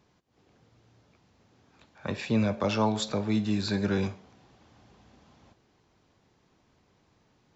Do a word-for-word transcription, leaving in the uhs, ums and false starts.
афина пожалуйста выйди из игры